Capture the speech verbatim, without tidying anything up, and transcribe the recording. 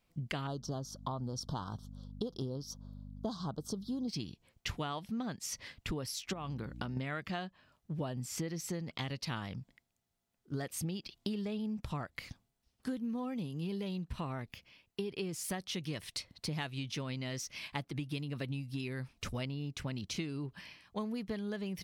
guides us on this path. It is the Habits of Unity, twelve months to a stronger America, one citizen at a time. Let's meet Elaine Park. Good morning, Elaine Park. It is such a gift to have you join us at the beginning of a new year, twenty twenty-two, when we've been living